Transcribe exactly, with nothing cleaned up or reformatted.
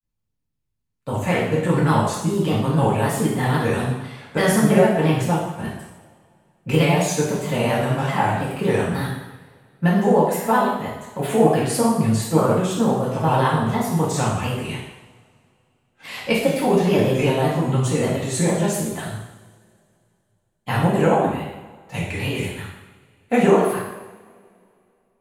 De följer promenadstigen på norra sidan av ön, den som löper längs vattnet. Gräset och träden var härligt gröna, men vågskvalpet och fågelsången stördes något av alla andra som fått samma idé. Efter två tredjedelar tog de sig över till södra sidan. Jag mår bra nu, tänker Helena. Jag gör faktiskt.